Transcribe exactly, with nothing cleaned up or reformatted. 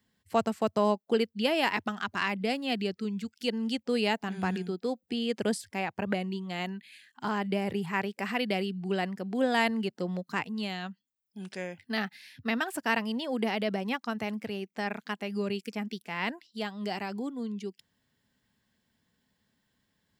foto-foto kulit dia ya emang apa adanya dia tunjukin gitu ya tanpa hmm. ditutupi. Terus kayak perbandingan uh, dari hari ke hari, dari bulan ke bulan gitu mukanya. Oke. Okay. Nah, memang sekarang ini udah ada banyak content creator kategori kecantikan yang nggak ragu nunjuk